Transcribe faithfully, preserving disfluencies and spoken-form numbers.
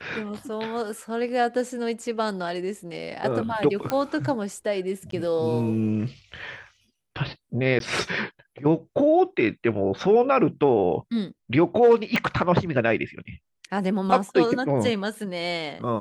でもそう、それが私の一番のあれですね。あとうん、まあ旅どこ、行とかもしたいですけうど、ーん、たしね、す旅行って言っても、そうなると、うん。旅行に行く楽しみがないですよね。あ、でもまあパッと行って、そうなっちゃいますね。